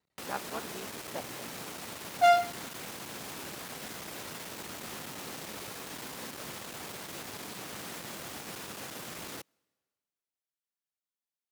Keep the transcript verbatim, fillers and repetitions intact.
That's what we expected.